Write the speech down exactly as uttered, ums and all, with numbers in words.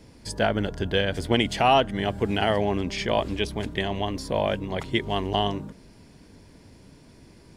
stabbing it to death. Because when he charged me, I put an arrow on and shot and just went down one side and like hit one lung.